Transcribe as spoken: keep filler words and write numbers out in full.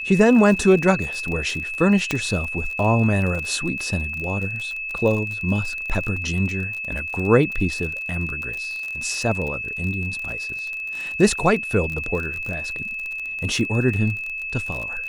She then went to a druggist, where she furnished herself with all manner of sweet-scented waters, cloves, musk, pepper, ginger, and a great piece of ambergris, and several other Indian spices. This quite filled the porter's basket, and she ordered him to follow her.